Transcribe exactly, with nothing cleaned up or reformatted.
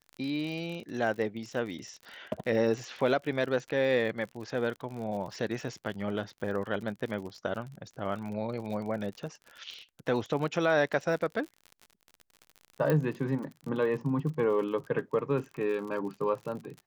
y la de Vis a Vis. Es, fue la primera vez que me puse a ver como series españolas, pero realmente me gustaron. Estaban muy, muy bien hechas. ¿Te gustó mucho la de Casa de Papel? ¿Sabes? De hecho, sí, me, me la vi hace mucho, pero lo que recuerdo es que me gustó bastante.